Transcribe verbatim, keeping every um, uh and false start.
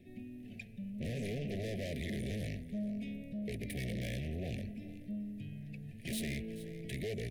Well, the only love out here then was between a man and a woman. You see, together